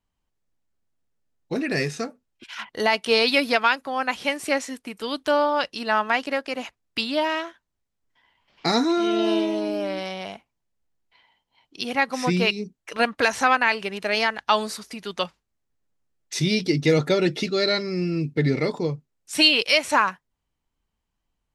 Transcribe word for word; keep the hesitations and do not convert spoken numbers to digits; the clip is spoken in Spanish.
¿Cuál era esa? La que ellos llamaban como una agencia de sustituto y la mamá creo que era espía. Ah, eh, y era como que sí, reemplazaban a alguien y traían a un sustituto. sí, que, que los cabros chicos eran pelirrojos. Sí, esa.